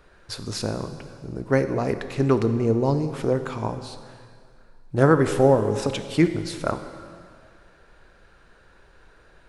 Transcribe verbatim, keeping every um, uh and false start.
of the sound, and the great light kindled in me a longing for their cause, never before with such acuteness felt.